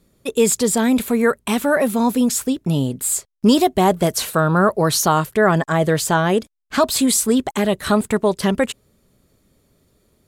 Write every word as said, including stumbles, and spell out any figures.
is designed for your ever-evolving sleep needs. Need a bed that's firmer or softer on either side? Helps you sleep at a comfortable temperature?